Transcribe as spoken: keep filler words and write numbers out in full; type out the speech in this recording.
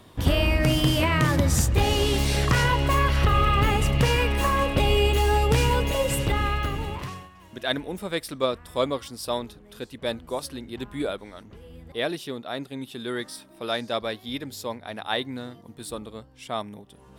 Carry out the state of the highest big later will be style. Mit einem unverwechselbar träumerischen Sound tritt die Band Gosling ihr Debütalbum an. Ehrliche und eindringliche Lyrics verleihen dabei jedem Song eine eigene und besondere Charmnote.